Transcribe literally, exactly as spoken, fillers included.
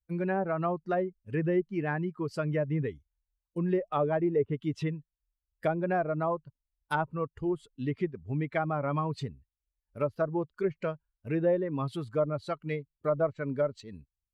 कङ्गना रनौतलाई हृदयकी रानीको संज्ञा दिँदै उनले अगाडि लेखेकी छिन्, कङ्गना रनौत आफ्नो ठोस लिखित भूमिकामा रमाउँछिन् र सर्वोत्कृष्ट हृदयले महसुस गर्न सक्ने प्रदर्शन गर्छिन्।